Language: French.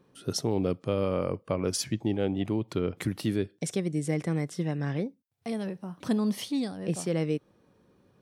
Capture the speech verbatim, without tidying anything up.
De toute façon, on n'a pas, par la suite, ni l'un ni l'autre, cultivé. Est-ce qu'il y avait des alternatives à Marie ? Ah, il n'y en avait pas. Prénom de fille, il n'y en avait Et pas. Et si elle avait